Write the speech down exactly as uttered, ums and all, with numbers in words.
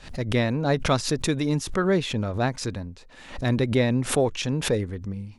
Again I trusted to the inspiration of accident, and again fortune favored me.